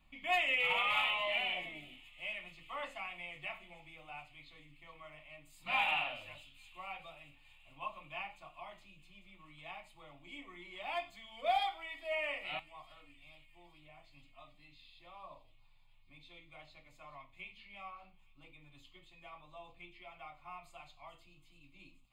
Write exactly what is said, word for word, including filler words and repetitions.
Big! Alright, and if it's your first time here, definitely won't be your last. Make sure you kill, murder, and smash that subscribe button. And welcome back to R T T V Reacts, where we react to everything. If you want early and full reactions of this show, make sure you guys check us out on Patreon. Link in the description down below, patreon dot com slash R T T V.